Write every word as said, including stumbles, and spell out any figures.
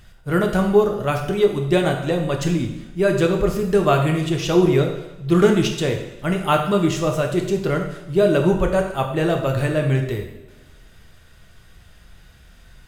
रणथंबोर राष्ट्रीय उद्यानातल्या मछली या जगप्रसिद्ध वाघिणीचे शौर्य, दृढनिश्चय आणि आत्मविश्वासाचे चित्रण या लघुपटात आपल्याला बघायला मिळते.